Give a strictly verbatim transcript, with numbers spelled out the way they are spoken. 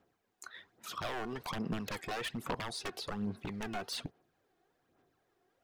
Frauen konnten unter gleichen Voraussetzungen wie Männer zu